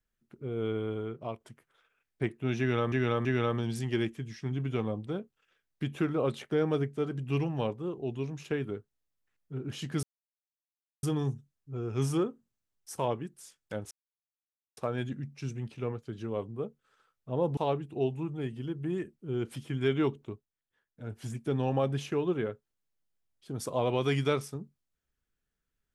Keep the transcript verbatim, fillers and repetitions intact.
e, artık teknoloji önemli önemli öğrenmemizin gerektiği düşünüldüğü bir dönemde bir türlü açıklayamadıkları bir durum vardı. O durum şeydi. E, Işık hızının e, hızı sabit. Yani saniyede üç yüz bin kilometre civarında. Ama bu sabit olduğuyla ilgili bir e, fikirleri yoktu. Yani fizikte normalde şey olur ya. İşte mesela arabada gidersin.